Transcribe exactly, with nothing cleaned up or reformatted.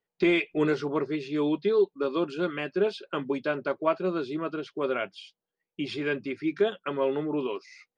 Té una superfície útil de dotze metres amb vuitanta-quatre decímetres quadrats i s'identifica amb el número dos.